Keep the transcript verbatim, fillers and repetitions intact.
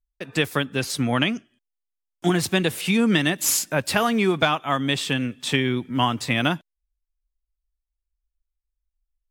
different this morning. I want to spend a few minutes uh, telling you about our mission to Montana.